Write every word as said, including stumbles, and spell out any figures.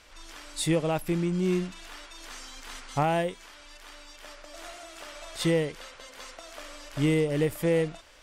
Sur la féminine, high, check. Yeah, L F M,